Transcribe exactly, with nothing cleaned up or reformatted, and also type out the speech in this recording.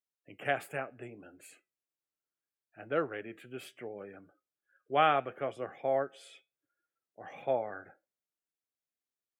and cast out demons. And they're ready to destroy him. Why? Because their hearts are hard.